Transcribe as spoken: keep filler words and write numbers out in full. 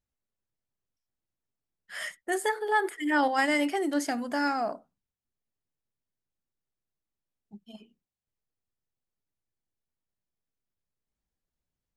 那这样烂才好玩呢、你看你都想不到。OK，